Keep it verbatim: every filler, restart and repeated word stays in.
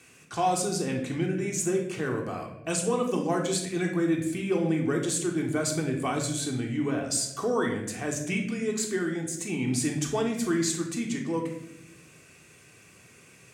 causes, and communities they care about. As one of the largest integrated fee-only registered investment advisors in the U S, Corient has deeply experienced teams in twenty-three strategic locations.